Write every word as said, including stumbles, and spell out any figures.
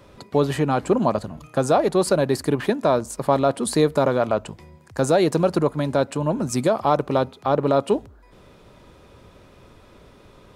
ፖዚሽናችሁን ማለት ነው ከዛ የተወሰነ ዲስክሪፕሽን ታጽፋላችሁ ሴቭ ታረጋላችሁ ከዛ የትምህርት ዶክመንታችሁንም እዚህ ጋር አድ አድ ብላችሁ